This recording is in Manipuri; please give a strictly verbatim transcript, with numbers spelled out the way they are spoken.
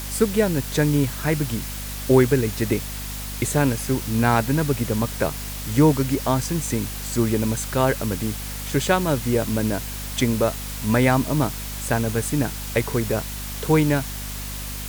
ꯁꯨꯛ ꯌꯥꯝꯅ ꯆꯪꯏ ꯍꯥꯏꯕꯒꯤ ꯑꯣꯏꯕ ꯂꯩꯖꯗꯦ꯫ ꯏꯁꯥꯅꯁꯨ ꯅꯥꯗꯅꯕꯒꯤꯗꯃꯛꯇ ꯌꯣꯒꯒꯤ ꯑꯥꯁꯟꯁꯤꯡ, ꯁꯨꯔꯌ ꯅꯃꯁꯀꯥꯔ ꯑꯃꯗꯤ ꯁꯨꯁꯥꯃꯥ ꯚꯤꯌꯥꯃꯅ ꯆꯤꯡꯕ ꯃꯌꯥꯝ ꯑꯃ ꯁꯥꯟꯅꯕꯁꯤꯅ ꯑꯩꯈꯣꯏꯗ ꯊꯣꯏꯅ